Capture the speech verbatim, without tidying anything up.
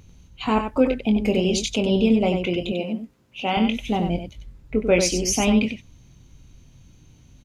Hapgood encouraged Canadian librarian Randall Flament to pursue scientific